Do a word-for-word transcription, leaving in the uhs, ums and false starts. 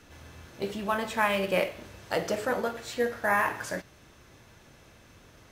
If you want to try to get a different look to your cracks, or